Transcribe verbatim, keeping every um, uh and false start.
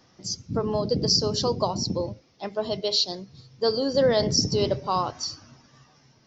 promoted the social gospel and prohibition, the Lutherans stood apart.